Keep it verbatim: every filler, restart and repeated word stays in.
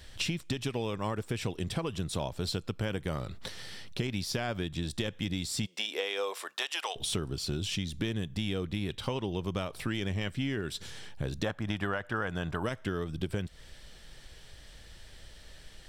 Chief Digital and Artificial Intelligence Office at the Pentagon. Katie Savage is Deputy C D A O for Digital Services. She's been at D O D a total of about three and a half years as Deputy Director and then Director of the Defense